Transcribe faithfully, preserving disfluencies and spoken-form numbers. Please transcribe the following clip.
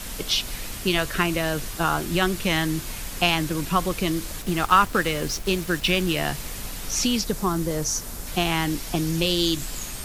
which, you know, kind of uh, Youngkin and the Republican, you know, operatives in Virginia seized upon this and and made